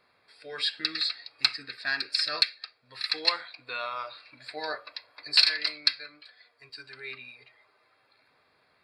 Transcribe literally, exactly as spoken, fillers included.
four screws into the fan itself before the before inserting them into the radiator.